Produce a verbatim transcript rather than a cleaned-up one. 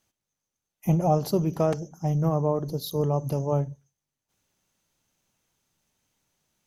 And also because I know about the soul of the world.